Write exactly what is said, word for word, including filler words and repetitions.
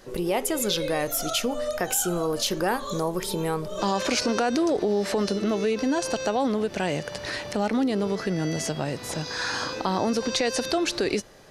Предприятия зажигают свечу как символ очага новых имен. В прошлом году у фонда «Новые имена» стартовал новый проект. «Филармония новых имен» называется. Он заключается в том, что из